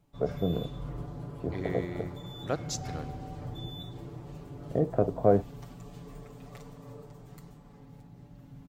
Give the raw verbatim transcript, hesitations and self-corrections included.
そういうの記憶だった。えー、ラッチって何？え、ただ返す。